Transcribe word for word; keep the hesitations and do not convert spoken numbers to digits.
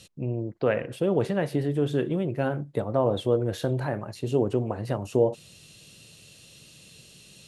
嗯，对，所以我现在其实就是因为你刚刚聊到了说那个生态嘛，其实我就蛮想说，